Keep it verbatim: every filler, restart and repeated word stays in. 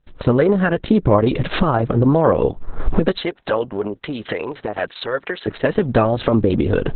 Selena had a tea party at five on the morrow, with the chip-toed wooden tea things that had served her successive dolls from babyhood.